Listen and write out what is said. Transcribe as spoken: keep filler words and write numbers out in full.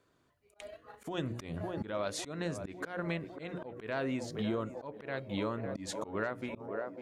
Fuente: grabaciones de Carmen en Operadis-Opera-Discography.